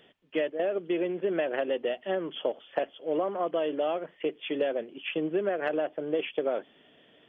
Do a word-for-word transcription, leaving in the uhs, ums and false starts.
qədər birinci mərhələdə ən çox səs olan adaylar seçkilərin ikinci mərhələsində iştirak